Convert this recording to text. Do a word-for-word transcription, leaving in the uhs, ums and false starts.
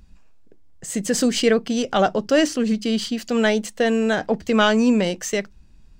sice jsou široký, ale o to je složitější v tom najít ten optimální mix, jak